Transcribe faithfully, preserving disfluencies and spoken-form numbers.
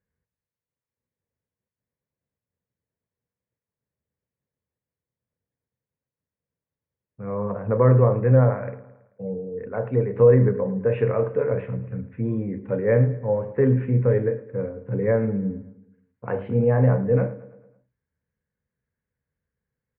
اه احنا برضو عندنا آه، الاكل الايطالي بيبقى منتشر اكتر عشان كان في طليان، هو ستيل في طيل- آه، طليان عايشين يعني عندنا.